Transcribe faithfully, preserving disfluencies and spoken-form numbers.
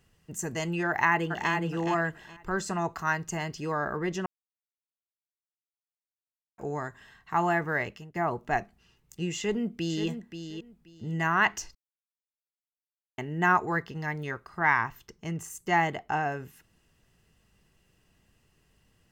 And so then you're adding, adding your adding. personal content, your original, or however it can go. But you shouldn't be, shouldn't be not and not working on your craft instead of